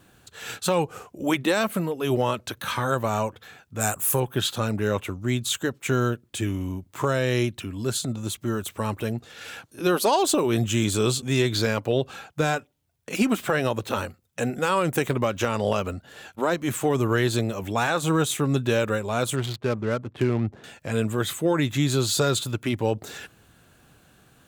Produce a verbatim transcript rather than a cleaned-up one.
So we definitely want to carve out that focus time, Daryl, to read Scripture, to pray, to listen to the Spirit's prompting. There's also in Jesus the example that he was praying all the time. And now I'm thinking about John eleven, right before the raising of Lazarus from the dead, right? Lazarus is dead, they're at the tomb. And in verse forty, Jesus says to the people,